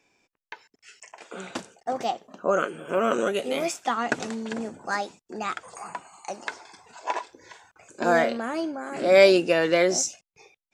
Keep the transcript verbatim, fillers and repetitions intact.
Okay. Hold on, hold on, we're getting you there. You start and you like that. All right. My mom. There you go. There's